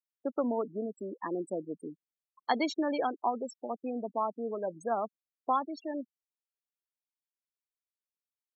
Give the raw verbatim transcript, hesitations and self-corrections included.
to promote unity and integrity. Additionally, on August fourteenth, the party will observe Partition